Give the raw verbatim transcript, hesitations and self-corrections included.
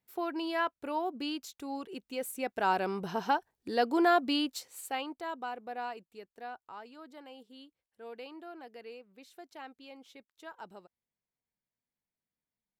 California pro beach tour इत्यस्य प्रारम्भः लगूना beach, Santa Barbara इत्यत्र आयोजनैः रोडेण्डो नगरे विश्व चैम्पियनशिप् च अभवत्।